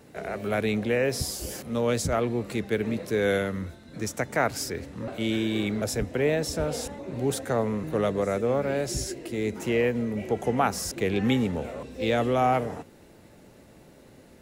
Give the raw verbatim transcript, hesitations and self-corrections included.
Hablar inglés no es algo que permite destacarse y las empresas buscan colaboradores que tienen un poco más que el mínimo y hablar